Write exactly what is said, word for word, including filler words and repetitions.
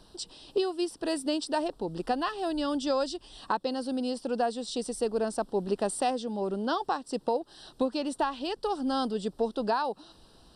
e o vice-presidente da República. Na reunião de hoje, apenas o ministro da Justiça e Segurança Pública, Sérgio Moro, não participou porque ele está retornando de Portugal